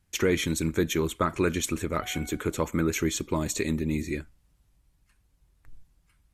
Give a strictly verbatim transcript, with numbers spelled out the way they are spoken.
Demonstrations and vigils backed legislative action to cut off military supplies to Indonesia.